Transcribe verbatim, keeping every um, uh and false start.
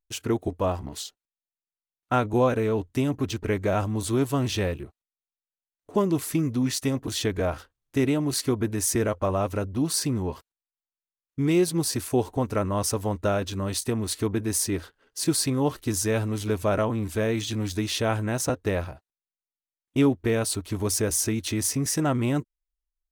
preocuparmos. Agora é o tempo de pregarmos o Evangelho. Quando o fim dos tempos chegar, teremos que obedecer à palavra do Senhor. Mesmo se for contra nossa vontade, nós temos que obedecer, se o Senhor quiser nos levar ao invés de nos deixar nessa terra. Eu peço que você aceite esse ensinamento